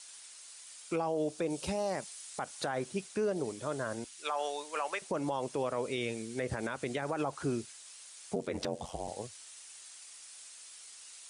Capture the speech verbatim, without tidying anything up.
เราเป็นแค่ปัจจัยที่เกื้อหนุนเท่านั้นเราเราไม่ควรมองตัวเราเองในฐานะเป็นญาติว่าเราคือผู้เป็นเจ้าของ